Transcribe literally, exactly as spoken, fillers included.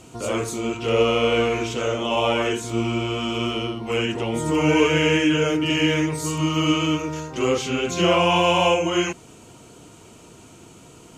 在此真神爱子，为众罪人定死，这是教为